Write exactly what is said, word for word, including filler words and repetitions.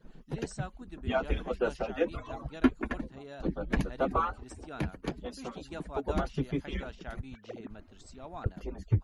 لێ ساکو دەبێت گەرێک خورد هەیە هەرێمی کریستیانە پشتی گەفادار شێحەیدا شعبی جهێ مەترسیاوانە